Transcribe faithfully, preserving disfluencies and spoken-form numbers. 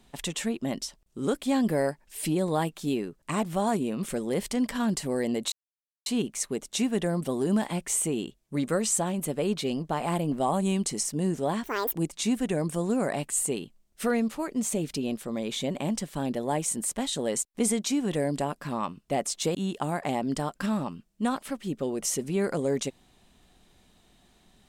after treatment. Look younger, feel like you. Add volume for lift and contour in the cheeks with Juvederm Voluma X C. Reverse signs of aging by adding volume to smooth laugh with Juvederm Volure X C. For important safety information and to find a licensed specialist, visit Juvederm dot com. That's J E R M dot com. Not for people with severe allergic